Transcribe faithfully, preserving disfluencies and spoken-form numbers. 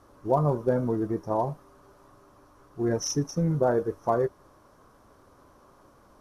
one of them with a guitar. We are sitting by the fire.